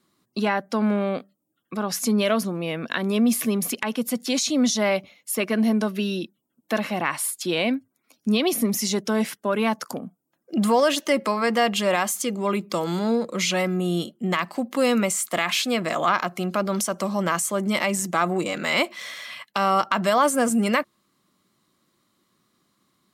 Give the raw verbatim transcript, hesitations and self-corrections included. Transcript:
ja tomu proste nerozumiem a nemyslím si, aj keď sa teším, že second-handový trh rastie, nemyslím si, že to je v poriadku. Dôležité je povedať, že rastie kvôli tomu, že my nakupujeme strašne veľa a tým pádom sa toho následne aj zbavujeme. A veľa z nás nenakupujeme